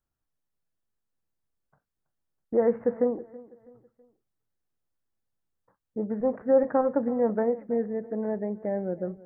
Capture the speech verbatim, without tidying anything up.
Ya işte sen, ya bizimkileri kanka bilmiyorum. Ben hiç mezuniyetlerine denk gelmedim.